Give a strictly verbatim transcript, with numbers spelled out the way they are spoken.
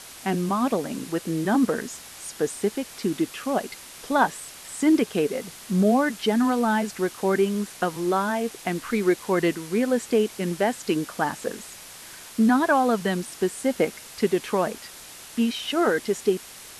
and modeling with numbers specific to Detroit, plus syndicated, more generalized recordings of live and pre-recorded real estate investing classes, not all of them specific to Detroit. Be sure to stay